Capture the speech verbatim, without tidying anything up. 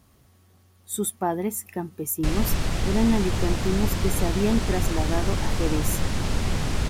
Sus padres, campesinos, eran alicantinos que se habían trasladado a Jerez.